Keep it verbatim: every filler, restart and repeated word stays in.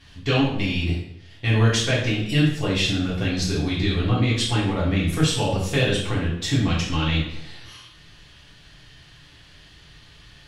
don't need, and we're expecting inflation in the things that we do. And let me explain what I mean. First of all, the Fed has printed too much money.